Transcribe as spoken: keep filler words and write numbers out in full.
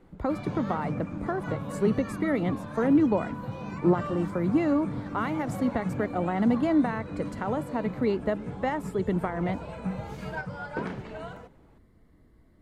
Supposed to provide the perfect sleep experience for a newborn. Luckily for you, I have sleep expert Alana McGinn back to tell us how to create the best sleep environment